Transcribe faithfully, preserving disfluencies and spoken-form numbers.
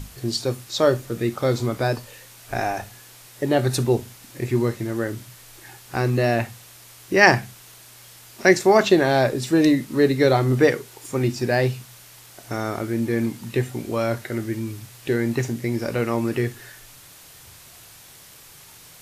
and stuff. Sorry for the clothes on my bed. Uh, inevitable if you work in a room. And uh, yeah, thanks for watching. Uh, it's really, really good. I'm a bit funny today. Uh, I've been doing different work and I've been doing different things that I don't normally do.